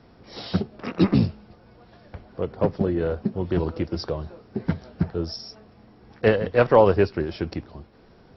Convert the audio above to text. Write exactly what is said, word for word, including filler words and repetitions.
But hopefully uh, we'll be able to keep this going, because after all that history, it should keep going.